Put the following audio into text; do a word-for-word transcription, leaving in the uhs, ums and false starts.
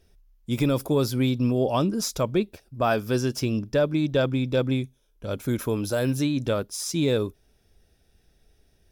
You can, of course, read more on this topic by visiting w w w dot food for mzansi dot co.